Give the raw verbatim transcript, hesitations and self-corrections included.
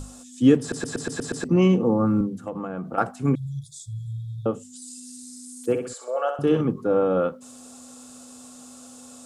vierzehn und habe mein Praktikum auf sechs Monate mit der